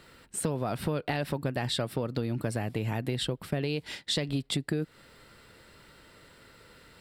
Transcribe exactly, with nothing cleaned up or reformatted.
Szóval for, elfogadással forduljunk az á dé há dé-sok felé, segítsük ők.